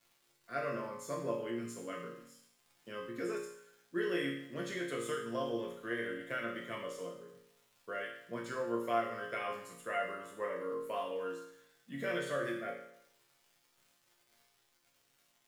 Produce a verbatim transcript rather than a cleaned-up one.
I don't know, on some level, even celebrities. You know, because it's really, once you get to a certain level of creator, you kind of become a celebrity, right? Once you're over five hundred thousand subscribers, whatever, followers, you kind of start hitting that